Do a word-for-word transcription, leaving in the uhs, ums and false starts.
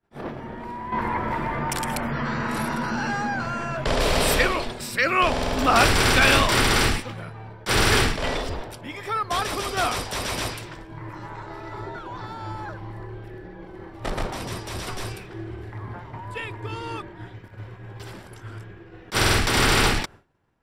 せろせろ、マジかよ。右から回り込むんだ。